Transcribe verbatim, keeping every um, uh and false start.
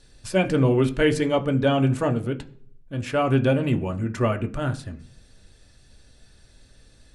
A sentinel was pacing up and down in front of it, and shouted at anyone who tried to pass him.